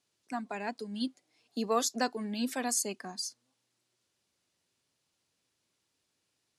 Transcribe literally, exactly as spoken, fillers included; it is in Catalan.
Temperat humit i bosc de coníferes seques.